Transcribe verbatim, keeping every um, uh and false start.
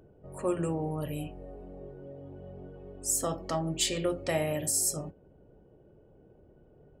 colori sotto un cielo terso.